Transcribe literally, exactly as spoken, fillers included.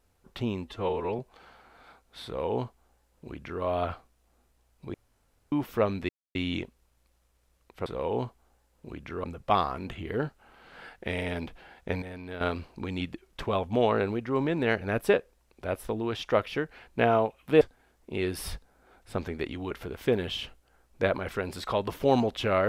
fourteen total. So we draw we do from the, the from, so we draw the bond here, and and then um, we need twelve more, and we drew them in there, and that's it. That's the Lewis structure. Now this is something that you would for the finish. That, my friends, is called the formal charge.